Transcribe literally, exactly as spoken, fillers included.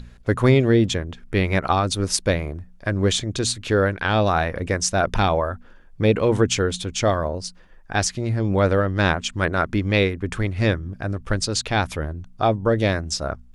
The Queen Regent, being at odds with Spain and wishing to secure an ally against that power, made overtures to Charles, asking him whether a match might not be made between him and the Princess Catherine of Braganza.